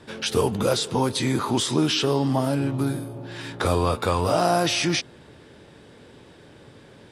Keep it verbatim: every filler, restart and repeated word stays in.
Чтоб Господь их услышал мольбы, колокола ощущ...